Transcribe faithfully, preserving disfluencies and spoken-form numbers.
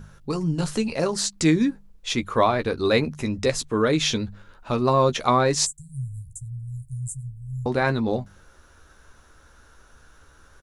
"Will nothing else do?" she cried at length in desperation, her large eyes old animal.